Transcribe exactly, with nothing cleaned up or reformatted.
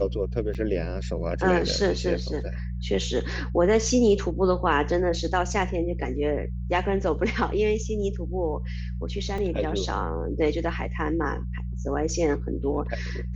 要做，特别是脸啊、手啊之类的。嗯，是是是，确实，我在悉尼徒步的话，真的是到夏天就感觉压根走不了，因为悉尼徒步我去山里比较少，对，就在海滩嘛，紫外线很多。